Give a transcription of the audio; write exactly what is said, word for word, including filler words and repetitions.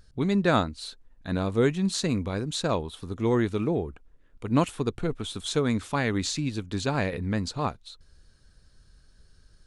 Women dance, and our virgins sing by themselves for the glory of the Lord, but not for the purpose of sowing fiery seeds of desire in men's hearts.